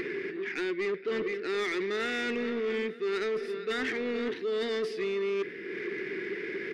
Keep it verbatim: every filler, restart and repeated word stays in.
حبطت أعمالهم فأصبحوا خاسرين.